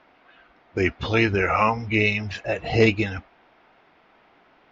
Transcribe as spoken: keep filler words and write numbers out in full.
They play their home games at Hagen